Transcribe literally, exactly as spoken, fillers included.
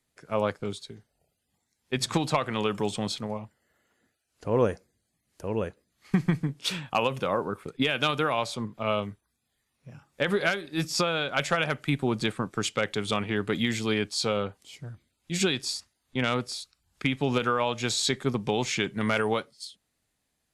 I like those two. It's cool talking to liberals once in a while. Totally. Totally. I love the artwork for that. Yeah, no, they're awesome. Um, yeah. Every I, it's uh, I try to have people with different perspectives on here, but usually it's uh, sure. Usually it's you know it's people that are all just sick of the bullshit, no matter what